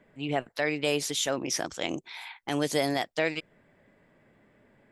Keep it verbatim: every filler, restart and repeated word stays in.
You have thirty days to show me something. And within that thirty